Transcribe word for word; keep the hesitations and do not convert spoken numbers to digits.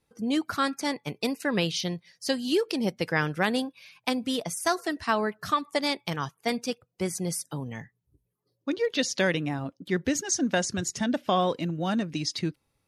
new content and information so you can hit the ground running and be a self-empowered, confident, and authentic business owner. When you're just starting out, your business investments tend to fall in one of these two